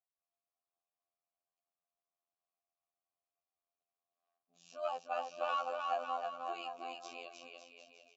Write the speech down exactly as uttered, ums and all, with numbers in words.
Джой, пожалуйста, выключи.